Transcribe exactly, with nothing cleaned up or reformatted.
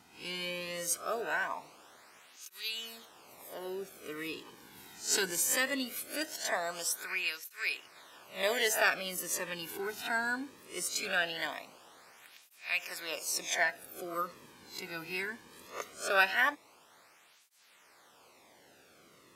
is, oh wow, three oh three. So the seventy-fifth term is three oh three. Notice that means the seventy-fourth term is two ninety-nine. Right, because we subtract four to go here. So I have